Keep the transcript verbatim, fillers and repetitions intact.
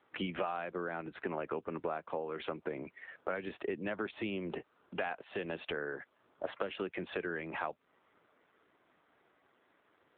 vibe around it's going to like open a black hole or something. But I just, it never seemed that sinister, especially considering how